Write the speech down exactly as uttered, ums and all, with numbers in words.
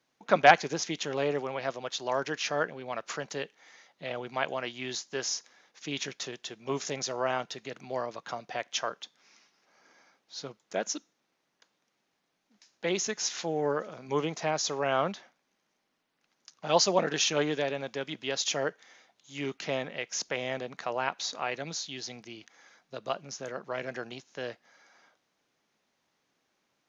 We'll come back to this feature later when we have a much larger chart and we want to print it, and we might want to use this feature to, to move things around to get more of a compact chart. So that's a basics for uh, moving tasks around. I also wanted to show you that in a W B S chart, you can expand and collapse items using the, the buttons that are right underneath the